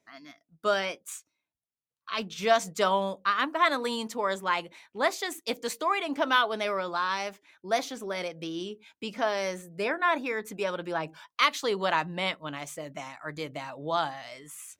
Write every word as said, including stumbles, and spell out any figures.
but I just don't, I'm kind of leaning towards like, let's just, if the story didn't come out when they were alive, let's just let it be, because they're not here to be able to be like, actually what I meant when I said that or did that was,